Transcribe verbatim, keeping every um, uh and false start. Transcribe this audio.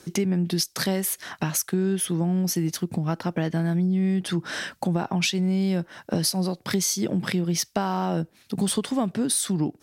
même de stress, parce que souvent c'est des trucs qu'on rattrape à la dernière minute ou qu'on va enchaîner euh, sans ordre précis, on priorise pas, euh, donc on se retrouve un peu sous l'eau.